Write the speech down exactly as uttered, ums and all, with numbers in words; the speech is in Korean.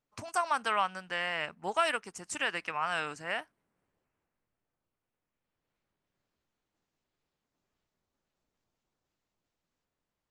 통장 만들어 놨는데 뭐가 이렇게 제출해야 될 게 많아요, 요새?